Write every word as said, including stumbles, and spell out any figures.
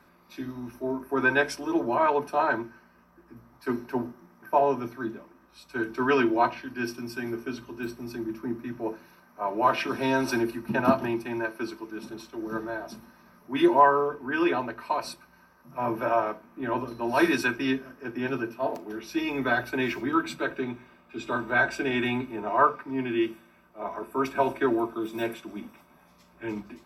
to for, for the next little while of time to, to follow the three W's, to, to really watch your distancing, the physical distancing between people, uh, wash your hands, and if you cannot maintain that physical distance, to wear a mask. We are really on the cusp of, uh, you know, the, the light is at the at the end of the tunnel. We're seeing vaccination. We are expecting to start vaccinating in our community uh, our first healthcare workers next week. And